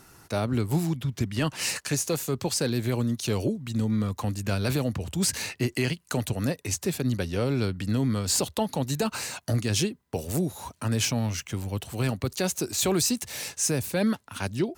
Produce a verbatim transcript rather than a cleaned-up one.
Vous vous doutez bien, Christophe Pourcel et Véronique Roux, binôme candidat l'Aveyron pour tous, et Éric Cantournet et Stéphanie Bailleul, binôme sortant candidat engagé pour vous. Un échange que vous retrouverez en podcast sur le site c f m radio